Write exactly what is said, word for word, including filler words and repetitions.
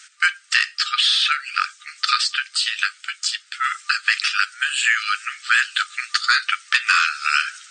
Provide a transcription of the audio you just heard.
Peut-être cela contraste-t-il un petit peu avec la mesure nouvelle de contrainte pénale.